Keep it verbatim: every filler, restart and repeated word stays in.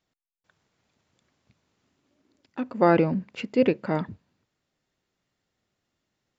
аквариум четыре ка